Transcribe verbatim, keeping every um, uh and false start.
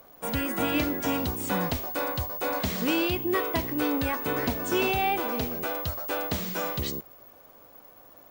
Звезди им тельца, видно, так меня хотели.